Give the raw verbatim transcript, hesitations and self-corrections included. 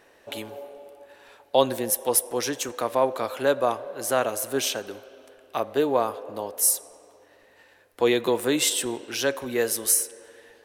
On więc po spożyciu kawałka chleba zaraz wyszedł, a była noc. Po jego wyjściu rzekł Jezus: